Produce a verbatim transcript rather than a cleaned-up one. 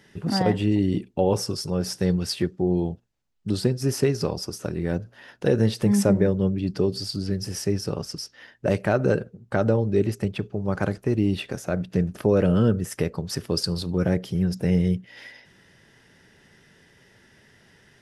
Tipo, só É. de ossos nós temos, tipo, duzentos e seis ossos, tá ligado? Daí a gente tem que saber o Uhum. nome de todos os duzentos e seis ossos. Daí cada, cada um deles tem, tipo, uma característica, sabe? Tem forames, que é como se fossem uns buraquinhos, tem